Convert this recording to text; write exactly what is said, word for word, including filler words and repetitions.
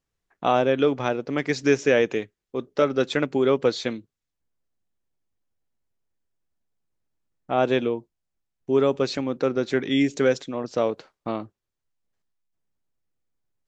आर्य लोग भारत में किस देश से आए थे? उत्तर, दक्षिण, पूर्व, पश्चिम। आर्य लोग। पूर्व, पश्चिम, उत्तर, दक्षिण, ईस्ट, वेस्ट, नॉर्थ, साउथ। हाँ।